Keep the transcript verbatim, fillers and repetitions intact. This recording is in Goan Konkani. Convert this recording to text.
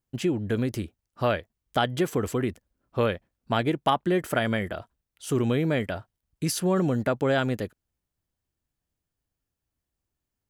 ची उड्डमेथी, हय, ताज्जे फडफडीत, हय, मागीर पापलेट फ्राय मेळटा, सुरमई मेळटा, इस्वण म्हणटा पळय आमी तेका